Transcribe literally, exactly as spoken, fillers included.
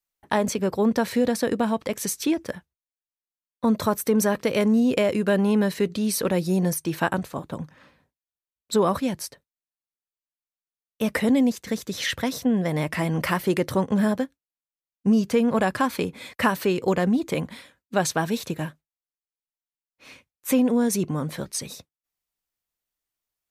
Einziger Grund dafür, dass er überhaupt existierte. Und trotzdem sagte er nie, er übernehme für dies oder jenes die Verantwortung. So auch jetzt. Er könne nicht richtig sprechen, wenn er keinen Kaffee getrunken habe? Meeting oder Kaffee, Kaffee oder Meeting, was war wichtiger? zehn Uhr siebenundvierzig